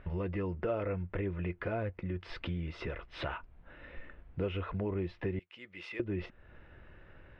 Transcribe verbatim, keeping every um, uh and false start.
владел даром привлекать людские сердца. Даже хмурые старики, беседуя с